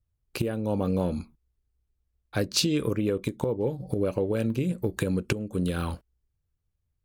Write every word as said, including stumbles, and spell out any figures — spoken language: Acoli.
ki angom angom. Aci oryeyo kikobo oweko wengi okemo tung kunyao.